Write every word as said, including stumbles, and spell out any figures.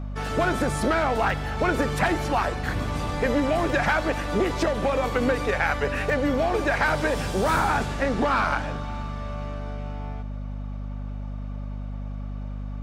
What does it smell like? What does it taste like? If you want it to happen, get your butt up and make it happen. If you want it to happen, rise and grind.